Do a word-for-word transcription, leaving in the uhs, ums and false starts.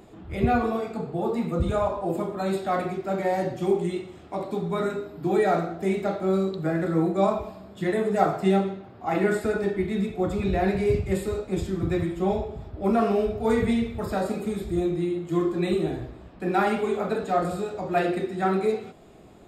इन्हां वालों एक बहुत ही वधिया ऑफर प्राइस स्टार्ट किया गया है जो कि अक्तूबर दो हज़ार तेई तक वैलिड रहूगा। जिहड़े विद्यार्थी आईलैट्स ते पीटी की कोचिंग लैणगे इस इंस्टीट्यूट के विचों उन्हां नूं कोई भी प्रोसैसिंग फीस देने की जरूरत नहीं है तो ना ही कोई अदर चार्जिस अपलाई किए जाएंगे।